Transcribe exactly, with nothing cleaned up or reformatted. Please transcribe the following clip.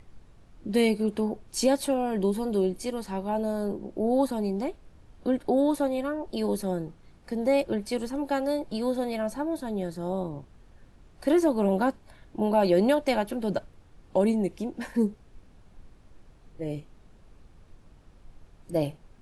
네, 그리고 또 지하철 노선도 을지로 사 가는 오 호선인데 을, 오 호선이랑 이 호선. 근데 을지로 삼 가는 이 호선이랑 삼 호선이어서 그래서 그런가? 뭔가 연령대가 좀 더 어린 느낌? 네. 네.